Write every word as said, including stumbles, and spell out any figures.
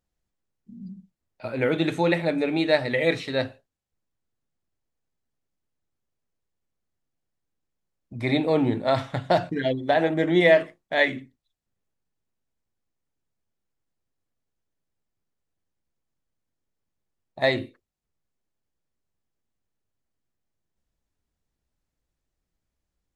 العود اللي فوق اللي احنا بنرميه ده، العرش ده. جرين اونيون اه. ده احنا بنرميه يا اخي، ايوه. ايوه.